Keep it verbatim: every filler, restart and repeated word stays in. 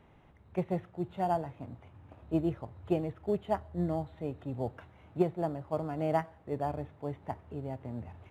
que se escuchara a la gente. Y dijo, quien escucha no se equivoca. Y es la mejor manera de dar respuesta y de atender.